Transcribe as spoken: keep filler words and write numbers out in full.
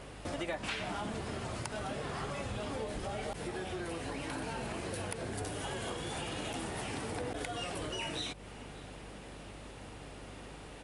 किती काय